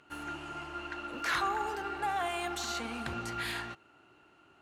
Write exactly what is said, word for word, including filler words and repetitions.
Cold and I am shamed.